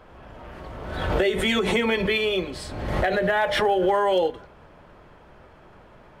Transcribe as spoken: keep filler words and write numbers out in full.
They view human beings and the natural world